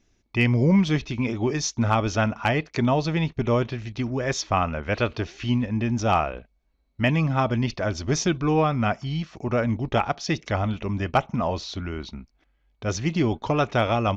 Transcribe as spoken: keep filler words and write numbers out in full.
Dem ruhmsüchtigen Egoisten habe sein Eid genauso wenig bedeutet wie die U S-Fahne, wetterte Fien in den Saal. Manning habe nicht als Whistleblower, naiv oder in guter Absicht gehandelt, um Debatten auszulösen. Das Video Kollateraler